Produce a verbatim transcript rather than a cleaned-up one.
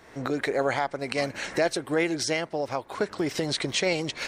good could ever happen again. That's a great example of how quickly things can change